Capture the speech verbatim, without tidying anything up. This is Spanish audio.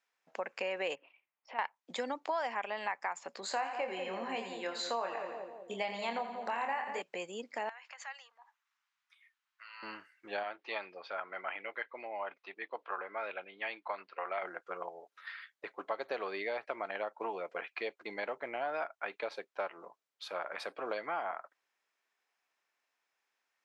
Porque ve, o sea, yo no puedo dejarla en la casa. Tú sabes que vivimos ella y yo sola. Y la niña no para de pedir cada vez que salimos. Mm, ya entiendo, o sea, me imagino que es como el típico problema de la niña incontrolable, pero disculpa que te lo diga de esta manera cruda, pero es que primero que nada hay que aceptarlo. O sea, ese problema